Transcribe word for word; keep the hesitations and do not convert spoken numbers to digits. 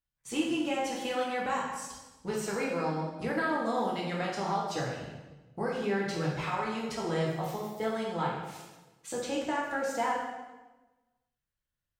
so you can get to feeling your best. With Cerebral, you're not alone in your mental health journey. We're here to empower you to live a fulfilling life. So take that first step.